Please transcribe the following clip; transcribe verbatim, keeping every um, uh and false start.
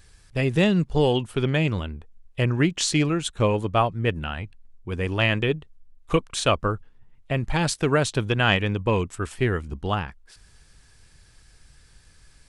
They then pulled for the mainland and reached Sealer's Cove about midnight, where they landed, cooked supper, and passed the rest of the night in the boat for fear of the blacks.